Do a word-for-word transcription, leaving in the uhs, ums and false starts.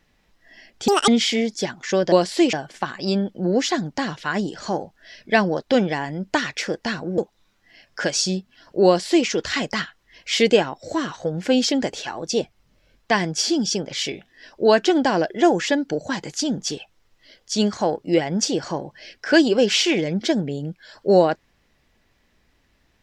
听恩师讲说的我遂的法音无上大法以后，让我顿然大彻大悟。可惜我岁数太大，失掉化虹飞升的条件，但庆幸的是，我证到了肉身不坏的境界。今后圆寂后，可以为世人证明我